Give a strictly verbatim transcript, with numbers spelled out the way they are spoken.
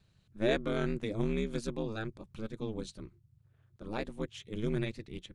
There burned the only visible lamp of political wisdom, the light of which illuminated Egypt.